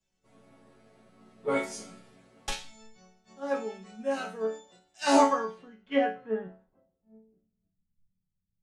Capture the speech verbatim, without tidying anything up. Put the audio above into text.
Listen, I will never, ever forget this.